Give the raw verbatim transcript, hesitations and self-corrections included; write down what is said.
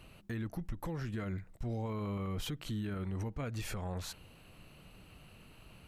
et le couple conjugal, pour euh, ceux qui euh, ne voient pas la différence.